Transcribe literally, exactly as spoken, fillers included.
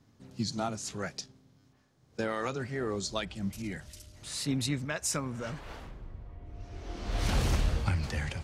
He's not a threat. There are other heroes like him here. Seems you've met some of them. I'm Daredevil.